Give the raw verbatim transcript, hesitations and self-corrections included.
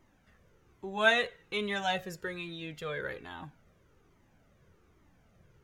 What in your life is bringing you joy right now?